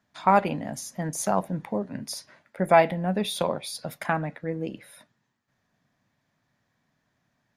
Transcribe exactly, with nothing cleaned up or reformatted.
Haughtiness and self-importance provide another source of comic relief.